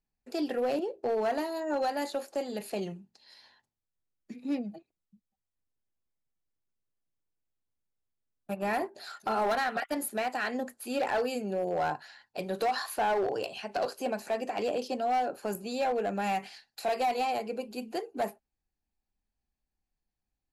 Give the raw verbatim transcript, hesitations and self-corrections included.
قريت الرواية ولا ولا شفت الفيلم. بجد. اه، وانا عامة سمعت عنه كتير قوي انه انه تحفة، ويعني حتى اختي لما اتفرجت عليه قالت لي ان هو فظيع، ولما تتفرجي عليه هيعجبك جدا. بس